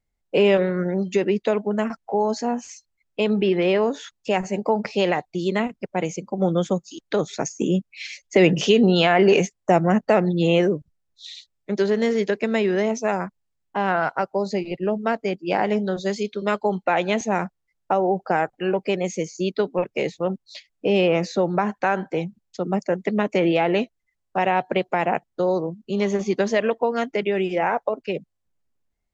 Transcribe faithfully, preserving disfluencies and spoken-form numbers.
Em, yo he visto algunas cosas en videos que hacen con gelatina que parecen como unos ojitos así. Se ven geniales, da más hasta miedo. Entonces necesito que me ayudes a, a, a conseguir los materiales. No sé si tú me acompañas a, a buscar lo que necesito, porque eso eh, son bastantes, son bastantes materiales para preparar todo. Y necesito hacerlo con anterioridad porque